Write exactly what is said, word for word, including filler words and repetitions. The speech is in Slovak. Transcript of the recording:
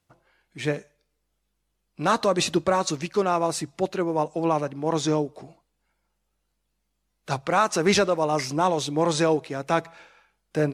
že na to, aby si tú prácu vykonával, si potreboval ovládať morzovku. Tá práca vyžadovala znalosť morzovky a tak ten